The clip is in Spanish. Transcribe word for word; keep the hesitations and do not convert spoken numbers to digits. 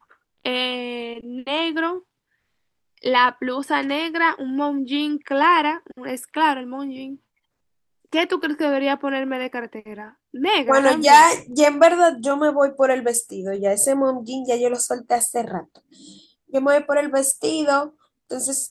eh, negro, la blusa negra, un mom jean clara, es claro el mom jean. ¿Qué tú crees que debería ponerme de cartera? Negra Bueno, ya, también. ya en verdad yo me voy por el vestido, ya ese mom jean ya yo lo solté hace rato. Yo me voy por el vestido, entonces